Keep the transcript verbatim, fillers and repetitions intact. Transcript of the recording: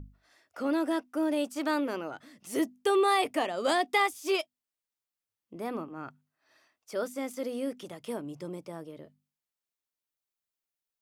この学校で一番なのはずっと前から私。でもまあ挑戦する勇気だけは認めてあげる。